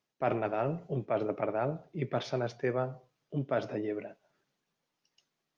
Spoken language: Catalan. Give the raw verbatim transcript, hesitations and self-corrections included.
Per Nadal, un pas de pardal, i per Sant Esteve, un pas de llebre.